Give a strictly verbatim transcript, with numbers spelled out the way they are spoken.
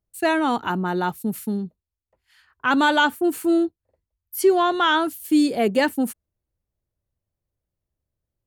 fẹ́ràn àmàlà funfun. Àmàlà funfun tí wọ́n máa ń fi ẹ̀gẹ́ funfun